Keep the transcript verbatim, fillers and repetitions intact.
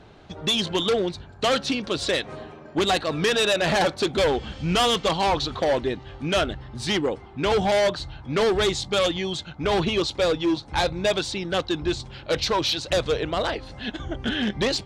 these balloons, thirteen percent. With like a minute and a half to go, none of the hogs are called in. None. Zero. No hogs, no raise spell used, no heal spell used. I've never seen nothing this atrocious ever in my life. This